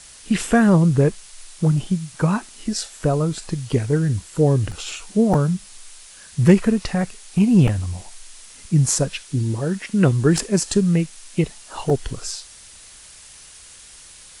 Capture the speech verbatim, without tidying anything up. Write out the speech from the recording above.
he found that when he got his fellows together and formed a swarm, they could attack any animal in such large numbers as to make it helpless.